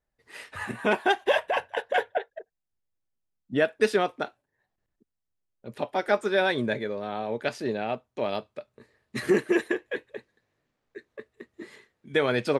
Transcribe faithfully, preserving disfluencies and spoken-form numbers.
やってしまった。パパ活じゃないんだけどな。おかしいな、とはなった。でもね、ちょっ